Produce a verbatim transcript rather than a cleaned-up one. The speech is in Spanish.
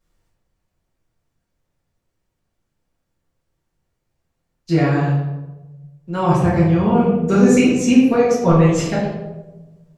Ya. No, está cañón. Entonces sí, sí fue exponencial.